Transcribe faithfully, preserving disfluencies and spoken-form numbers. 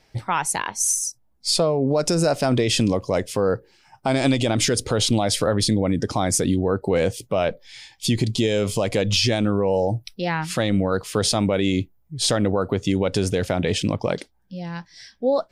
process. So what does that foundation look like for, and, and again, I'm sure it's personalized for every single one of the clients that you work with, but if you could give like a general yeah. framework for somebody starting to work with you, what does their foundation look like? Yeah. Well,